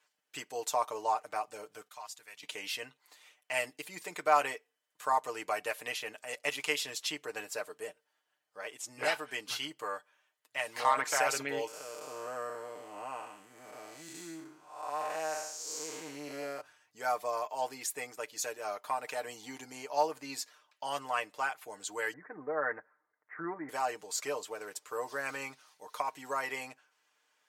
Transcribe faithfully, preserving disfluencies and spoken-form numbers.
people talk a lot about the, the cost of education. And if you think about it properly by definition, education is cheaper than it's ever been, right? It's yeah. never been cheaper and more Khan accessible. You have uh, all these things, like you said, uh, Khan Academy, Udemy, all of these online platforms where you can learn truly valuable skills, whether it's programming or copywriting,